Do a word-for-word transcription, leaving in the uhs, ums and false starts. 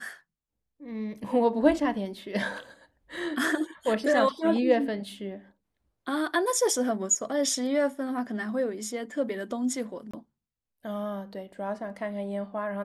嗯，我不会夏天去，我是对，想我十一月份去。啊啊，那确实很不错，而且十一月份的话，可能还会有一些特别的冬季活动。啊，对，主要想看看烟花，然后